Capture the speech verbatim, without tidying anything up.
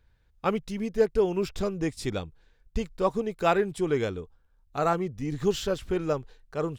আমি টিভিতে একটা অনুষ্ঠান দেখছিলাম, ঠিক তখনই কারেন্ট চলে গেল আর আমি দীর্ঘশ্বাস ফেললাম কারণ